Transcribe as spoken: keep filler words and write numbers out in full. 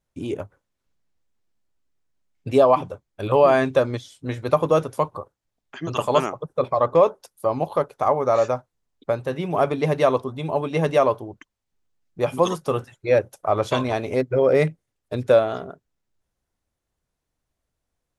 دقيقة. دقيقة واحدة، اللي هو انت مش مش بتاخد وقت تفكر. احمد انت خلاص ربنا. حفظت الحركات فمخك اتعود على ده. فانت دي مقابل ليها دي على طول، دي مقابل ليها دي على طول. بيحفظوا بر... استراتيجيات علشان اه يعني ايه اللي هو ايه. انت